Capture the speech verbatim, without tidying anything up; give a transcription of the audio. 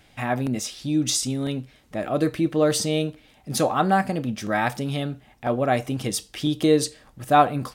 having this huge ceiling that other people are seeing. And so I'm not going to be drafting him at what I think his peak is without including